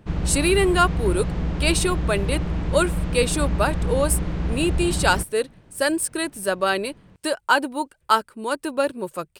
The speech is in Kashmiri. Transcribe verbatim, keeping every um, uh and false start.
شِرٛی رنگاپورُک کیشو پنڈت عرف کیشو بھٹ اوس نیتی شاستر، سنسکرت زبانہِ تہٕ ادبُک اکھ معتبر مُفکر۔